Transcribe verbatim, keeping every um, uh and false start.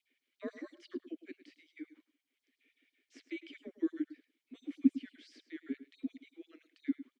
Our hearts are open to you. Speak your word. Move with your spirit. Do what you want to do.